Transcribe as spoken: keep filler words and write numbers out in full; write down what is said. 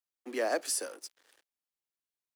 episodes.